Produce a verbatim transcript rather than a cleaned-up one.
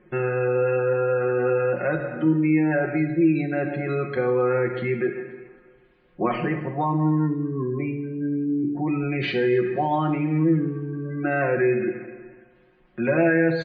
الدنيا بزينة الكواكب وحفظا من كل شيطان مارد لا يس